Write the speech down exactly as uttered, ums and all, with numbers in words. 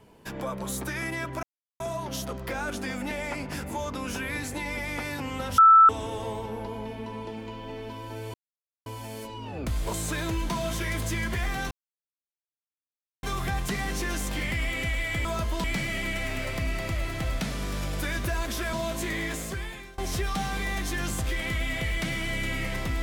По пустыне прошел, чтоб каждый в ней воду жизни нашел. О, Сын Божий, в тебе Дух Отеческий воплоти. Ты также вот и Сын человеческий.